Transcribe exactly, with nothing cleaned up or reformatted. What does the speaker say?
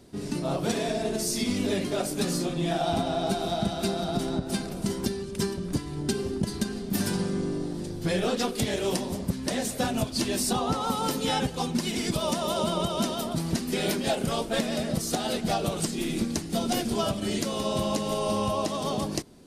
A ver si dejas de soñar. Pero yo quiero esta noche soñar contigo, que me arropes al calorcito de tu abrigo.